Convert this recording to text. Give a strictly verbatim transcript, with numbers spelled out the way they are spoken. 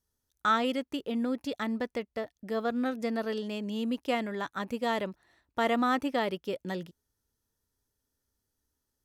ആയിരത്തിഎണ്ണൂറ്റിഅൻപത്തെട്ട് governor ജനറലിനെ നിയമിക്കാനുള്ള അധികാരം പരമാധികാരിക്ക് നൽകി.